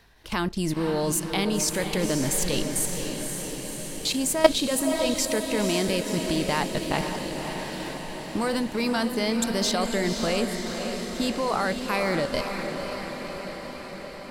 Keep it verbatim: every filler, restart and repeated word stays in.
county's rules any stricter than the state's. She said she doesn't think stricter mandates would be that effective. More than three months into the shelter in place, people are tired of it.